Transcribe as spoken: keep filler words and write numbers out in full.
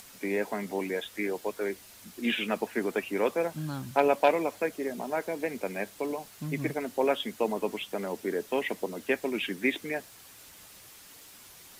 ότι έχω εμβολιαστεί, οπότε ίσως να αποφύγω τα χειρότερα. Να. Αλλά παρόλα αυτά, κυρία Μανάκα, δεν ήταν εύκολο. Mm-hmm. Υπήρχαν πολλά συμπτώματα, όπως ήταν ο πυρετός, ο πονοκέφαλος, η δύσπνοια.